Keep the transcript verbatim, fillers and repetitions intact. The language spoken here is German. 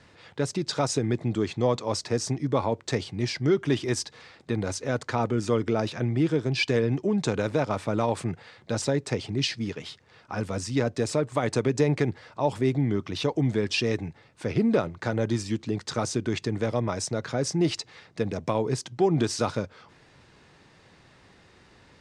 dass die Trasse mitten durch Nordosthessen überhaupt technisch möglich ist. Denn das Erdkabel soll gleich an mehreren Stellen unter der Werra verlaufen. Das sei technisch schwierig. Al-Wazir hat deshalb weiter Bedenken, auch wegen möglicher Umweltschäden. Verhindern kann er die Südlink-Trasse durch den Werra-Meißner-Kreis nicht, denn der Bau ist Bundessache.